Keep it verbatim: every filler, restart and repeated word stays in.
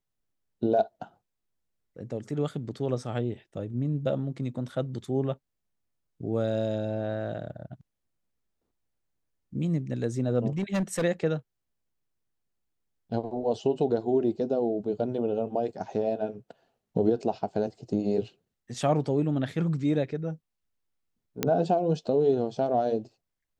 لا. انت قلت لي واخد بطولة صحيح، طيب مين بقى ممكن يكون خد بطولة و مين ابن الذين ده؟ بديني انت سريع كده. هو صوته جهوري كده وبيغني من غير مايك احيانا، وبيطلع حفلات كتير. شعره طويل ومناخيره كبيرة كده. لا شعره مش طويل، هو شعره عادي.